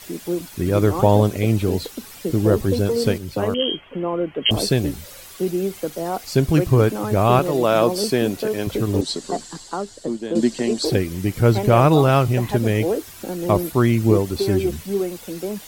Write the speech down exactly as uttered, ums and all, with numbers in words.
the other fallen angels who represent Satan's army from sinning. It is about Simply put, God allowed sin to enter Lucifer, who then became Satan, because God allowed him to make a free will decision.